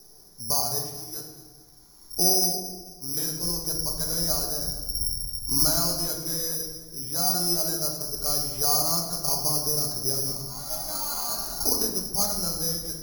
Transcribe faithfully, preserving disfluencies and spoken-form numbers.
बारिश मेरे को पकड़े आ जाए, मैं वो अगे यारवीं वाले का सदका यारह किताबां अगे रख दियागा, वो पढ़ लवे कि